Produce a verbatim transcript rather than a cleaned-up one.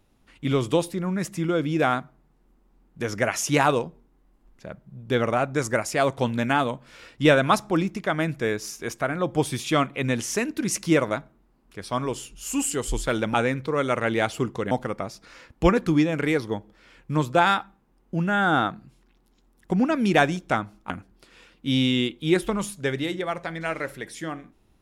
y los dos tienen un estilo de vida desgraciado, o sea, de verdad desgraciado, condenado, y además políticamente es estar en la oposición en el centro izquierda, que son los sucios socialdemócratas dentro de la realidad surcoreanos, pone tu vida en riesgo, nos da una, como una miradita. Y, y esto nos debería llevar también a la reflexión